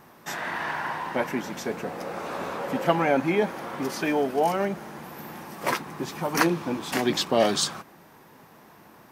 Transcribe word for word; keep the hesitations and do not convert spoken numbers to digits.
batteries, et cetera. If you come around here, you'll see all wiring is covered in and it's not exposed.